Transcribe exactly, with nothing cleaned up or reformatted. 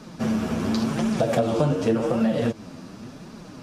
Da casa con telefono